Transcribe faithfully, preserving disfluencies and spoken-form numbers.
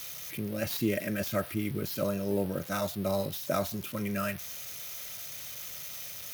You can last see at M S R P was selling a little over a thousand dollars, one thousand twenty-nine.